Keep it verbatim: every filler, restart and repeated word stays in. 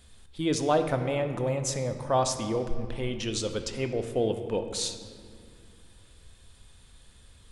He is like a man glancing across the open pages of a table full of books.